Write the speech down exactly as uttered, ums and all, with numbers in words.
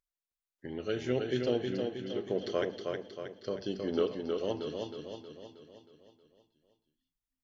Une région étendue se contracte tandis qu'une autre grandit.